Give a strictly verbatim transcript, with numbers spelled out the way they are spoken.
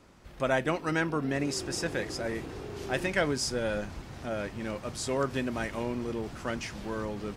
but I don't remember many specifics. I, I think I was, uh, uh, you know, absorbed into my own little crunch world of